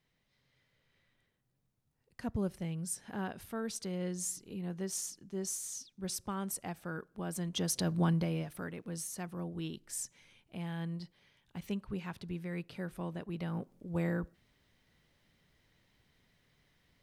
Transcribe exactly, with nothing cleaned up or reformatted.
A couple of things. Uh, first is, you know, this this response effort wasn't just a one-day effort. It was several weeks. And I think we have to be very careful that we don't wear